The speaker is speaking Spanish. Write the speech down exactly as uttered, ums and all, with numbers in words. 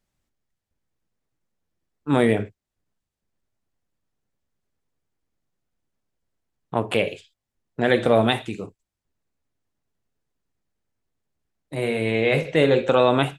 Muy bien. Ok. Un electrodoméstico. Eh, este electrodoméstico